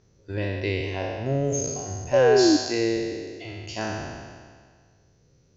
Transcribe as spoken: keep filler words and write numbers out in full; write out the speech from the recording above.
when they had moved on past it in camp.